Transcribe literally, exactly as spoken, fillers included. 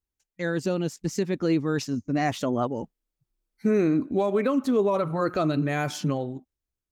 Arizona specifically versus the national level? Hmm. Well, we don't do a lot of work on the national